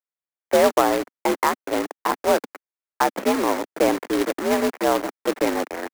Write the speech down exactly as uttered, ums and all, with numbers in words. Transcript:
There was an accident at work. A camel stampede nearly killed the janitor.